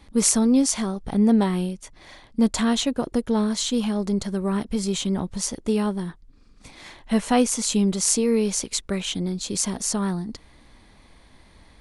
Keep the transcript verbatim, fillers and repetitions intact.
With Sonia's help and the maid's, Natasha got the glass she held into the right position opposite the other. Her face assumed a serious expression and she sat silent.